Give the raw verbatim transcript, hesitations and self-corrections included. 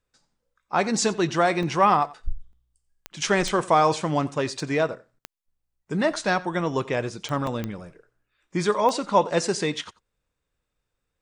I can simply drag and drop to transfer files from one place to the other. The next app we're going to look at is a terminal emulator. These are also called S S H